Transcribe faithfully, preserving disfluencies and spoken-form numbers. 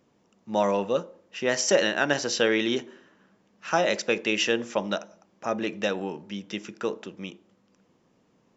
moreover she has set an unnecessarily high expectation from the public that would be difficult to meet